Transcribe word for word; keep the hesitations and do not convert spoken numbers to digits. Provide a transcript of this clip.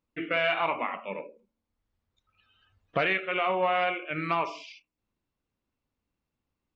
أربع طرق. الطريق الأول النص،